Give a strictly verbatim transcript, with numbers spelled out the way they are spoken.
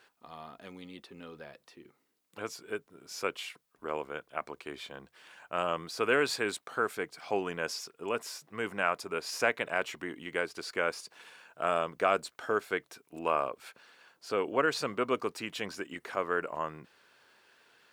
uh, and we need to know that too. That's it, such relevant application. Um, so there's his perfect holiness. Let's move now to the second attribute you guys discussed, um, God's perfect love. So what are some biblical teachings that you covered on